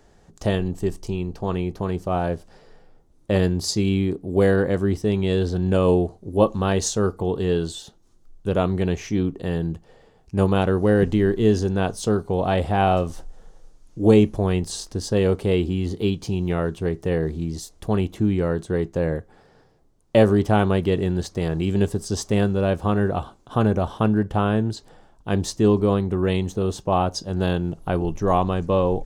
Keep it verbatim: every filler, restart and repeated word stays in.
ten, fifteen, twenty, twenty-five, and see where everything is and know what my circle is that I'm going to shoot. And no matter where a deer is in that circle, I have waypoints to say, okay, he's eighteen yards right there. He's twenty-two yards right there. Every time I get in the stand, even if it's a stand that I've hunted a, hunted a hundred times, I'm still going to range those spots, and then I will draw my bow